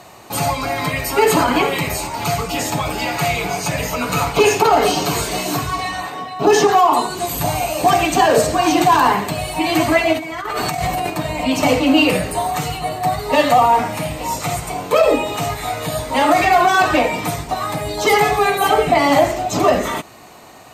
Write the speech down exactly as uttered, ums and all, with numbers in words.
Spytanie. Kick push. Push them on. Point your toes. Squeeze your thigh. If you need to bring it down, you take it here. Good, Laura. Woo. Now we're going to rock it. Jennifer Lopez twist.